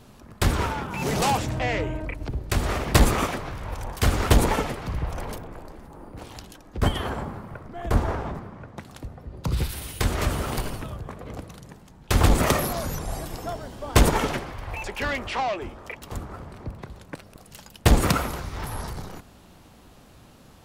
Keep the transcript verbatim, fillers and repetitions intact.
We lost A. Securing Charlie.